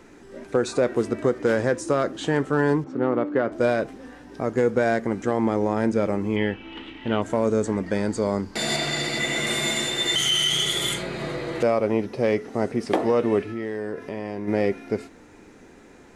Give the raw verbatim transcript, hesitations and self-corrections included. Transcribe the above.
First step was to put the headstock chamfer in. So now that I've got that, I'll go back and I've drawn my lines out on here, and I'll follow those on the bandsaw. Out, I need to take my piece of bloodwood here and make the